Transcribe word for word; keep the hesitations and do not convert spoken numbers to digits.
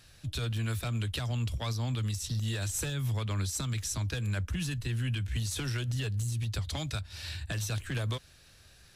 D'une femme de quarante-trois ans domiciliée à Sèvres dans le Saint-Mexantel n'a plus été vue depuis ce jeudi à dix-huit heures trente. Elle circule à bord